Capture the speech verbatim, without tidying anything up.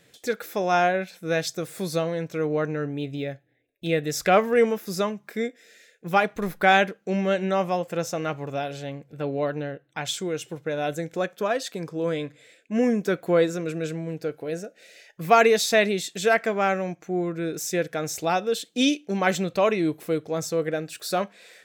ter que falar desta fusão entre a Warner Media e a Discovery, uma fusão que vai provocar uma nova alteração na abordagem da Warner às suas propriedades intelectuais, que incluem muita coisa, mas mesmo muita coisa. Várias séries já acabaram por ser canceladas e, o mais notório, e o que foi o que lançou a grande discussão,